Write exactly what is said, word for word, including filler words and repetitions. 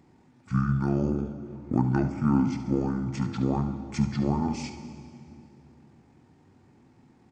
Do you know when Nokia is going to join to join us?